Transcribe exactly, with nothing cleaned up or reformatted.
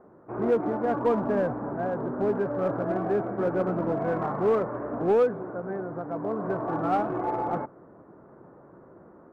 E o que me acontece, né, depois desse lançamento desse programa do governador, hoje também nós acabamos de assinar a